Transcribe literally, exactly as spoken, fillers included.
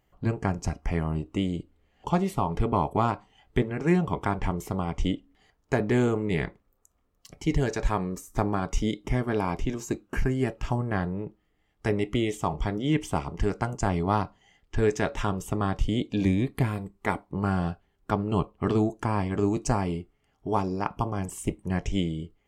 เรื่องการจัด priority ข้อที่สองเธอบอกว่าเป็นเรื่องของการทำสมาธิแต่เดิมเนี่ยที่เธอจะทำสมาธิแค่เวลาที่รู้สึกเครียดเท่านั้นแต่ในปีสองพันยี่สิบสามเธอตั้งใจว่าเธอจะทำสมาธิหรือการกลับมากำหนดรู้กายรู้ใจวันละประมาณสิบนาที